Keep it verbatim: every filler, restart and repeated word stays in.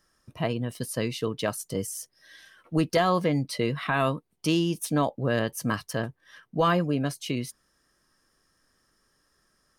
campaigner for social justice. We delve into how deeds, not words, matter, why we must choose